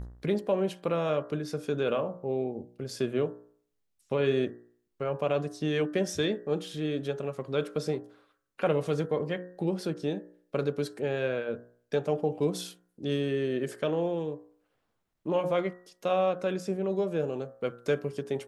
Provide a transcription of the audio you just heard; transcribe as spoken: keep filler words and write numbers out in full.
principalmente para Polícia Federal ou Polícia Civil, foi, foi uma parada que eu pensei antes de, de entrar na faculdade, tipo assim, cara, eu vou fazer qualquer curso aqui para depois é, tentar um concurso e, e ficar num, numa vaga que tá, tá ali servindo o governo, né? Até porque tem, tipo,